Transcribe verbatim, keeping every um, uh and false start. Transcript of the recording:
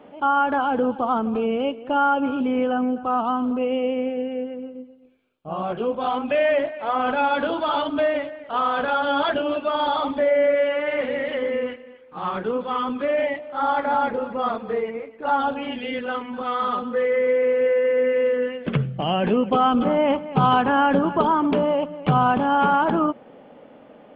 ஆடாடு பாம்பே காவிலிளம் பாம்பே ஆடு பாம்பே ஆடாடு பாம்பே ஆடாடு பாம்பே ஆடு பாம்பே ஆடாடு பாம்பே காவிலிளம் பாம்பே ஆடு பாம்பே ஆடாடு பாம்பே ஆடாடு